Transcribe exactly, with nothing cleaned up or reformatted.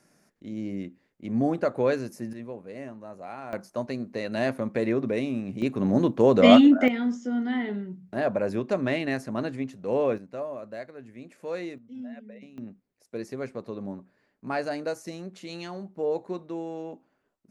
e, e muita coisa se desenvolvendo nas artes. Então tem, tem, né, foi um período bem rico no mundo todo. Bem acho, intenso, né? né? É, o Brasil também, né? Semana de vinte e dois, então a década de vinte foi né, bem expressiva para todo mundo. Mas ainda assim tinha um pouco do...